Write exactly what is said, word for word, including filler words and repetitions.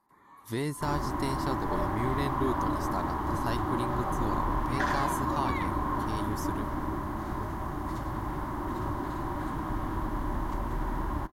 ウェーザー自転車道やミューレンルートに従ったサイクリングツアーはペータースハーゲンを経由する。